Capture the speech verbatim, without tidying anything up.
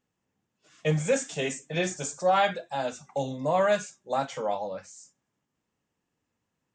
In this case, it is described as ulnaris lateralis.